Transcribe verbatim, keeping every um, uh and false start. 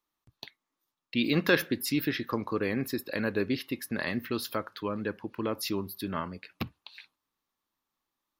Die interspezifische Konkurrenz ist einer der wichtigsten Einflussfaktoren der Populationsdynamik.